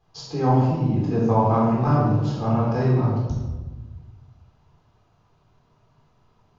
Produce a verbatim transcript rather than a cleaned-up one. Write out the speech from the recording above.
Sti o hyd iddo ar lawnt yr adeilad.